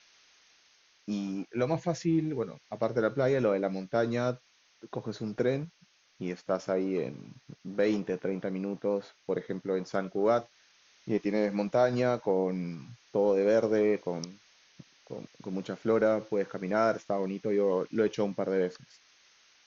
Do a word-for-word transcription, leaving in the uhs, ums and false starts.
Y lo más fácil, bueno, aparte de la playa, lo de la montaña, coges un tren y estás ahí en veinte, treinta minutos, por ejemplo, en San Cugat, y ahí tienes montaña con todo de verde, con, con- con mucha flora, puedes caminar, está bonito, yo lo he hecho un par de veces.